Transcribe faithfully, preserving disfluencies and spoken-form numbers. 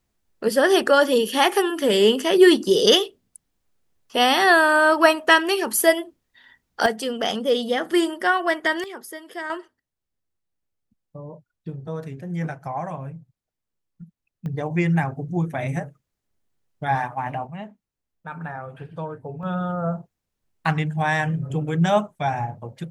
Một số thầy cô thì khá thân thiện, khá vui vẻ, khá ờ, quan tâm đến học sinh. Ở trường bạn thì giáo viên có quan tâm đến học sinh không? Ồ, trường tôi thì tất nhiên là có rồi, giáo viên nào cũng vui vẻ hết và hòa đồng hết. Năm nào chúng tôi cũng ờ, ăn liên hoan chung với lớp và tổ chức